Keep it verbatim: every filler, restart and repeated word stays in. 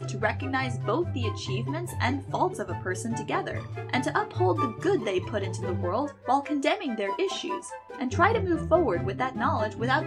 to recognize both the achievements and faults of a person together, and to uphold the good they put into the world while condemning their issues, and try to move forward with that knowledge without